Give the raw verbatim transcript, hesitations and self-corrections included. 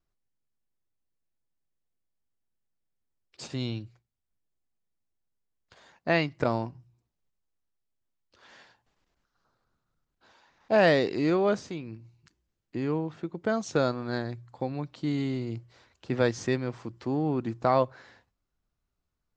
Sim. É, então. É, eu assim, eu fico pensando, né, como que que vai ser meu futuro e tal.